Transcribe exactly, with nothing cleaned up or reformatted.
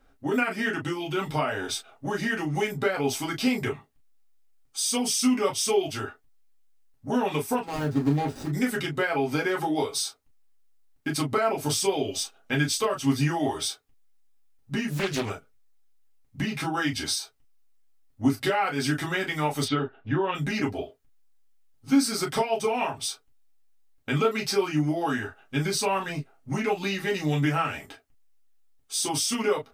We're not here to build empires. We're here to win battles for the kingdom. So suit up, soldier. We're on the front lines of the most significant battle that ever was. It's a battle for souls, and it starts with yours. Be vigilant. Be courageous. With God as your commanding officer, you're unbeatable. This is a call to arms. And let me tell you, warrior, in this army, we don't leave anyone behind. So suit up